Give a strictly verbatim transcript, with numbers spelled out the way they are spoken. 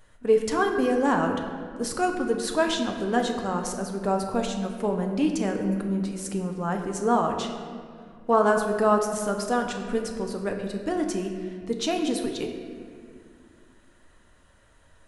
But if time be allowed, the scope of the discretion of the leisure class as regards question of form and detail in the community's scheme of life is large, while as regards the substantial principles of reputability, the changes which it